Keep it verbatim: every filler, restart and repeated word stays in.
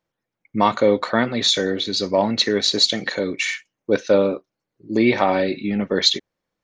Mako currently serves as a volunteer assistant coach with the Lehigh University.